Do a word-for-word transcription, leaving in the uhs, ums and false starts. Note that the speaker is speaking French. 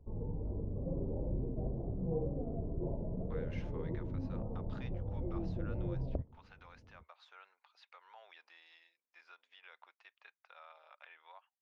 Ouais, je ferai gaffe à ça. Après, du coup, Barcelone, ouais, si tu me conseilles de rester à Barcelone principalement, ou il y a des des autres villes à côté peut-être à aller voir?